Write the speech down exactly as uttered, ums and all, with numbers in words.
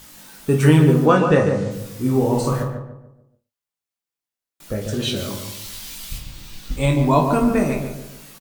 The dream that one day we will also have. Back to the show. And welcome back